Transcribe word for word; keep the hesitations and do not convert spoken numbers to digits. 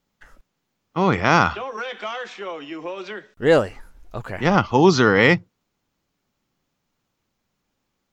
Oh, yeah. Don't wreck our show, you hoser. Really? Okay. Yeah, hoser, eh?